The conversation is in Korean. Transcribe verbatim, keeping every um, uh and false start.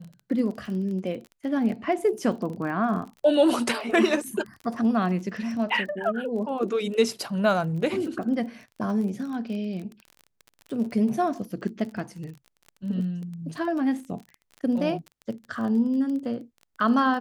그리고 갔는데 세상에 팔 센티미터였던 거야. 어머머, 다 흘렸어. 나 장난 아니지. 그래가지고 어, 너 인내심 장난 아닌데? 그러니까 근데 나는 이상하게 좀 괜찮았었어 그때까지는. 음, 참을만 했어. 근데 어, 이제 갔는데 아마